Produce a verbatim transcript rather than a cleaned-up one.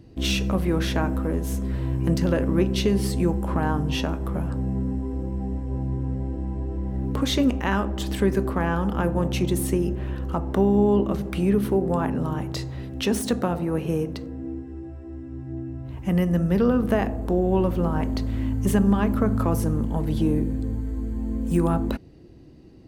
each of your chakras until it reaches your crown chakra. Pushing out through the crown, I want you to see a ball of beautiful white light just above your head. And in the middle of that ball of light is a microcosm of you. You are